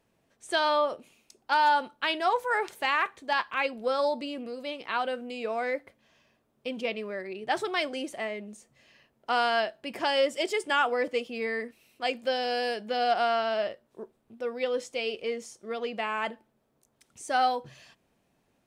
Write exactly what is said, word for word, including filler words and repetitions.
So, um, I know for a fact that I will be moving out of New York in January. That's when my lease ends. Uh, because it's just not worth it here. Like, the, the, uh, the real estate is really bad. So,